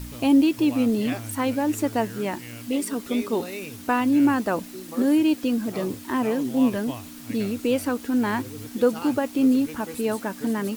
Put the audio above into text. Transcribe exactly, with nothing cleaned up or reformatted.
N D टि भिनि साइबाल चेटार्जीआ बे सावथुनखौ बानि मादाव नै रेटिं होदों आरो बुंदों दि बे सावथुना डग्गुबातीनि फाफ्लियाव गाखोनानै